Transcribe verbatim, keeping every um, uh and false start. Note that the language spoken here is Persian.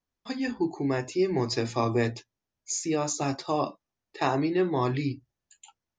های حکومتی متفاوت، سیاستها، تأمین مالی